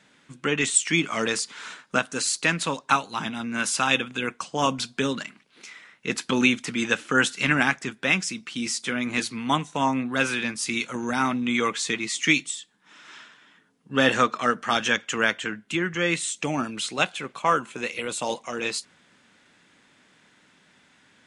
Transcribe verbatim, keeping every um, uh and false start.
British street artists left a stencil outline on the side of their club's building. It's believed to be the first interactive Banksy piece during his month-long residency around New York City streets. Red Hook Art Project director Deirdre Storms left her card for the aerosol artist